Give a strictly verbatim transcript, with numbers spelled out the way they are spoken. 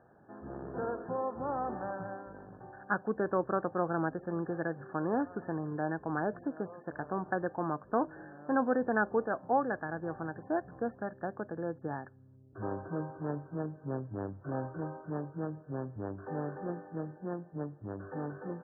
Ακούτε το πρώτο πρόγραμμα της ελληνικής ραδιοφωνίας στους ενενήντα ένα κόμμα έξι και στους εκατόν πέντε κόμμα οκτώ, ενώ μπορείτε να ακούτε όλα τα ραδιόφωνα της ΕΡΤ και στο ερτέκο τελεία τζι άρ.